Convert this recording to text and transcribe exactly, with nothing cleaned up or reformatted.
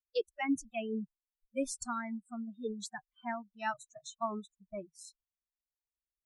It bent again, this time from the hinge that held the outstretched arms to the base.